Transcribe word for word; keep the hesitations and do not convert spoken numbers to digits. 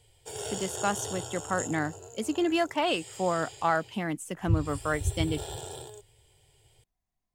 to discuss with your partner, is it going to be okay for our parents to come over for extended